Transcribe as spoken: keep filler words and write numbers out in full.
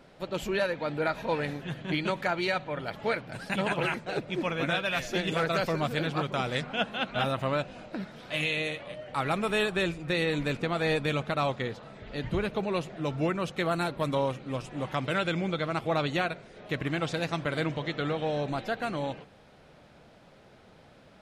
Foto suya de cuando era joven y no cabía por las puertas, ¿no? Y por, y por detrás bueno, de las sillas. La transformación es brutal, ¿eh? La transformación. Eh, hablando de, de, de, del tema de, de los karaokes, eh, tú eres como los, los buenos que van a, cuando los, los campeones del mundo que van a jugar a billar, que primero se dejan perder un poquito y luego machacan, o...